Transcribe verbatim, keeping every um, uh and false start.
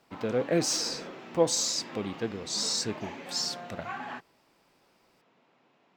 literę S pospolitego syku w sprawie.